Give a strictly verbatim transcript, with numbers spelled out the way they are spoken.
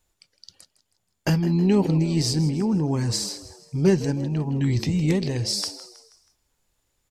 Amennuɣ n yizem yiwen n wass, ma d amennuɣ n uydi yal ass.